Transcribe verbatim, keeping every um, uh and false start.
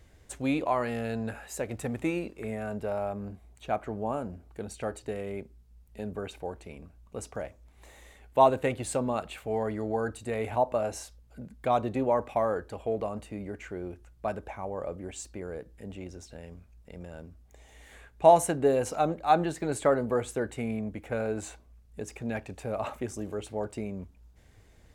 We are in Second Timothy and um, chapter one. I'm going to start today in verse fourteen. Let's pray. Father, thank you so much for your word today. Help us, God, to do our part to hold on to your truth by the power of your Spirit. In Jesus' name, amen. Paul said this. I'm, I'm just going to start in verse thirteen because it's connected to, obviously, verse fourteen.